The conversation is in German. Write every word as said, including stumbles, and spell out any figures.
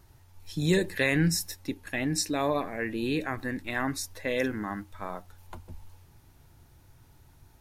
Hier grenzt die Prenzlauer Allee an den Ernst-Thälmann-Park.